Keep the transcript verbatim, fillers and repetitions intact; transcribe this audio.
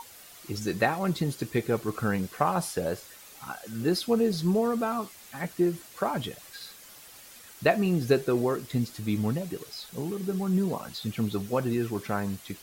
is that that one tends to pick up recurring process. Uh, this one is more about active projects. That means that the work tends to be more nebulous, a little bit more nuanced in terms of what it is we're trying to